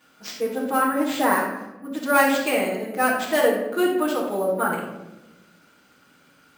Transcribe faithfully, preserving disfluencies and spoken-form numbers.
If the farmer has sat with the dry skin and got instead a good bushelful of money.